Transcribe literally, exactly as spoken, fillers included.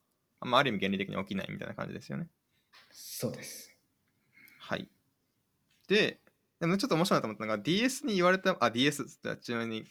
まあ、ある意味原理的に起きないみたいな感じですよね。そうです。はい。で、でもちょっと面白いなと思ったのが ディーエス に言われた、あ、ディーエス、ちなみに